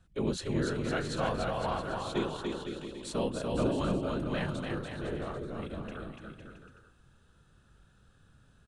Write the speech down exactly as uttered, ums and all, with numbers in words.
It was here that I saw thy Father sealed, so that no one would master their art.